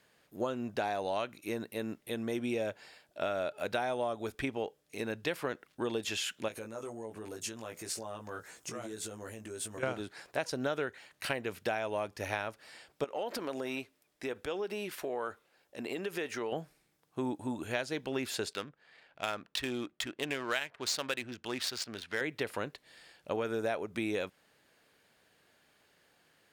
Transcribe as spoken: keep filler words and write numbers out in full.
one dialogue in, in, in maybe a, uh, a dialogue with people in a different religious, like another world religion, like Islam or Judaism right. or Hinduism or yeah. Buddhism. That's another kind of dialogue to have. But ultimately, the ability for an individual who, who has a belief system um, to, to interact with somebody whose belief system is very different, uh, whether that would be a